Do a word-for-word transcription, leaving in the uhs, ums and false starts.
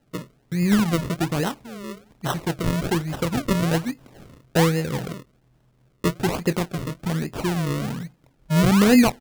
Nous, de ce côté-là, j'étais pas une chose différente, comme on l'a dit. Euh, et que c'était pas pour prendre le coup, mais, mais non.